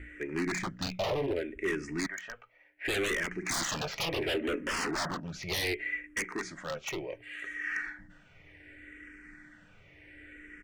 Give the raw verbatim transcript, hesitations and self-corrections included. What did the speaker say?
Leadership. The other one is Leadership, Family Application, and Skill Development by Robert Lucier and Christopher Achua.